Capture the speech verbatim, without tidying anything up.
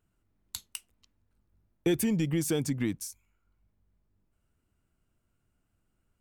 eighteen degrees centigrade.